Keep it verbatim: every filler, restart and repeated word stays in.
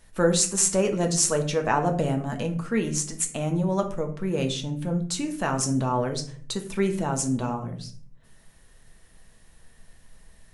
First, the state legislature of Alabama increased its annual appropriation from two thousand dollars to three thousand dollars.